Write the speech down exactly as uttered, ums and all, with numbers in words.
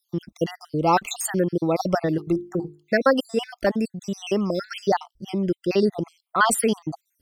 ರಾಕ್ಷಸನನ್ನು ಒಳಬರಲು ಬಿಟ್ಟು ನಮಗೆ ಏನು ತಂದಿದ್ದೀಯೇ ಮಾವಯ್ಯ ಎಂದು ಕೇಳಿದನು ಆಸೆಯಿಂದ.